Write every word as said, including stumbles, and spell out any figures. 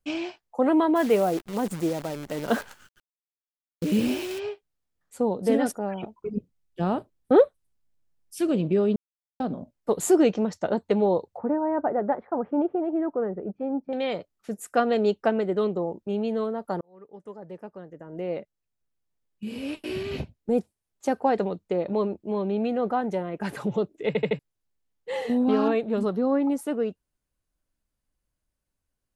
えこのままではマジでやばいみたいな。えー、そうでなんかすぐに病院に行ったの？そうすぐ行きました。だってもうこれはやばい。だだしかも日に日にひどくないんですよ。いちにちめふつかめみっかめでどんどん耳の中の音がでかくなってたんで、えー、めっちゃ怖いと思って、もう、もう耳のがんじゃないかと思って病院、病院にすぐ行って